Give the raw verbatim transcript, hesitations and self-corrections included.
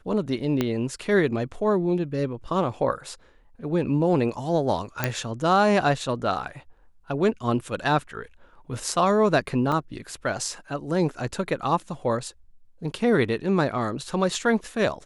One of the Indians carried my poor wounded babe upon a horse. It went moaning all along, "I shall die, I shall die." I went on foot after it, with sorrow that cannot be expressed. At length I took it off the horse, and carried it in my arms till my strength failed.